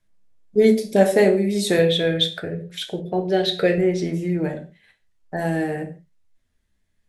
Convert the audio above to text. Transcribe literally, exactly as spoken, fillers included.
Oui, tout à fait. Oui, oui, je, je, je, co- je comprends bien, je connais, j'ai vu, ouais. Euh,